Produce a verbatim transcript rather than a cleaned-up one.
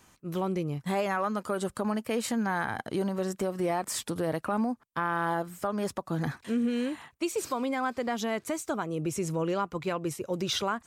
V Londýne. Hej, na London College of Communication, na University of the Arts študuje reklamu a veľmi je spokojná. Mm-hmm. Ty si spomínala teda, že cestovanie by si zvolila, pokiaľ by si odišla